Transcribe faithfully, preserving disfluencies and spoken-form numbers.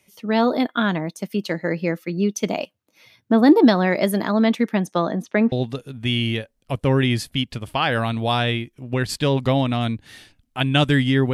Thrill and honor to feature her here for you today. Melinda Miller is an elementary principal in Springfield. The authorities' feet to the fire on why we're still going on another year with